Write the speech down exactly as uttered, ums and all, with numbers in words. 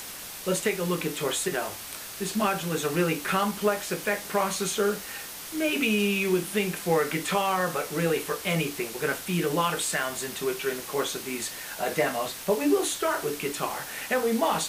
Let's take a look at Torcido. This module is a really complex effect processor. Maybe you would think for a guitar, but really for anything. We're going to feed a lot of sounds into it during the course of these uh, demos. But we will start with guitar, and we must